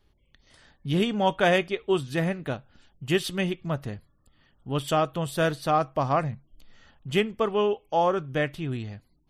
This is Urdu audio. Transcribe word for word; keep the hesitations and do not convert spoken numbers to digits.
یہی موقع ہے کہ اس ذہن کا جس میں حکمت ہے، وہ ساتوں سر سات پہاڑ ہیں جن پر وہ عورت بیٹھی ہوئی ہے،